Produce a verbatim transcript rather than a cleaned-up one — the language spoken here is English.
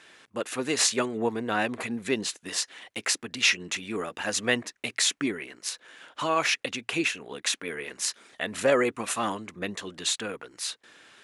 But for this young woman, I am convinced this expedition to Europe has meant experience, harsh educational experience, and very profound mental disturbance.